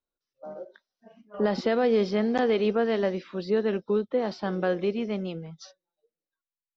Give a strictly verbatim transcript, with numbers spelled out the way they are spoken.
La seva llegenda deriva de la difusió del culte a Sant Baldiri de Nimes.